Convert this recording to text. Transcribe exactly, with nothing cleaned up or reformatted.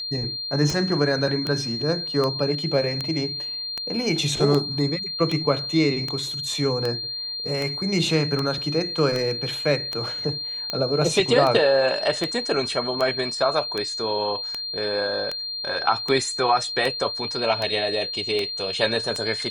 Sì. Ad esempio vorrei andare in Brasile, che ho parecchi parenti lì, e lì ci sono Uh, dei veri e propri quartieri in costruzione, e quindi c'è per un architetto è perfetto, al lavoro assicurato. Effettivamente, effettivamente non ci avevo mai pensato a questo, eh, eh, a questo aspetto appunto della carriera di architetto, cioè nel senso che